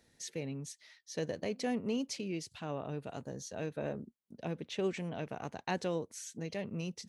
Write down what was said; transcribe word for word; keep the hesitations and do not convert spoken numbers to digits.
feelings so that they don't need to use power over others, over over children, over other adults. They don't need to